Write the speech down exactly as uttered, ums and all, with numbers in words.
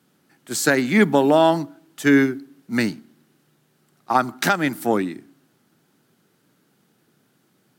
to say, you belong to me. I'm coming for you.